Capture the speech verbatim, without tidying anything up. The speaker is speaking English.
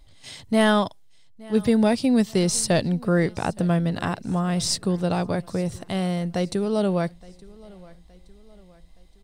Now, we've been working with this certain group at the moment at my school that I work with, and they do a lot of work